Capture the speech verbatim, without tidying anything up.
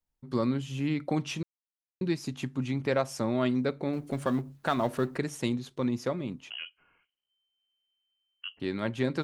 planos de continuar esse tipo de interação ainda com, conforme o canal for crescendo exponencialmente. Porque não adianta